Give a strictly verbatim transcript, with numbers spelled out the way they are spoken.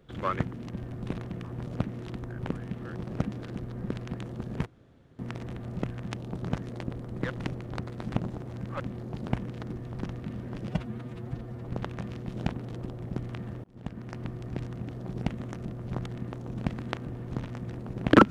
Responding. Yep.